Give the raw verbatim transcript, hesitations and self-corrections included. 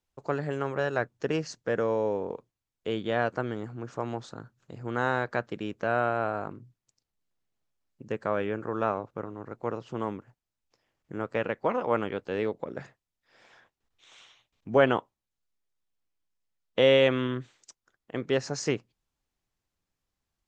cuál es el nombre de la actriz, pero ella también es muy famosa. Es una catirita de cabello enrulado, pero no recuerdo su nombre. En lo que recuerdo, bueno, yo te digo cuál es. Bueno, em, empieza así.